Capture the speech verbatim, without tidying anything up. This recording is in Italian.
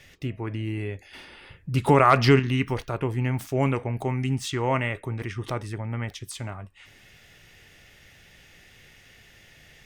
tipo di, di coraggio lì portato fino in fondo, con convinzione e con dei risultati secondo me eccezionali.